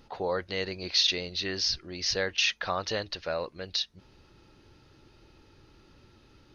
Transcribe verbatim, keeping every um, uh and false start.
coordinating exchanges, research, content development,